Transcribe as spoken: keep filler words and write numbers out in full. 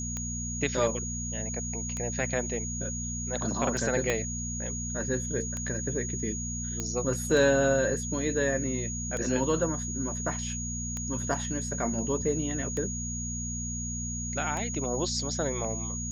تفرق اه برضه يعني، كانت كان فيها كلام تاني. انا كنت كان اه اتخرج السنه كانت الجايه، فاهم. هتفرق كانت هتفرق كتير. بالظبط ف بس آه اسمه ايه ده يعني، ارزاق. الموضوع ده ما ف- ما فتحش ما فتحش نفسك على موضوع تاني يعني او كده؟ لا عادي، ما هو بص مثلا، ما هو